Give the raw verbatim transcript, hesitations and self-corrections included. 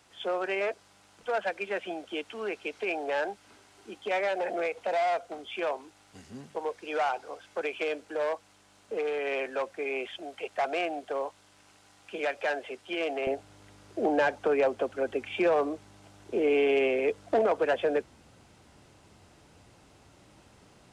sobre todas aquellas inquietudes que tengan y que hagan a nuestra función uh-huh. como escribanos. Por ejemplo, eh, lo que es un testamento, qué alcance tiene, un acto de autoprotección, eh, una operación de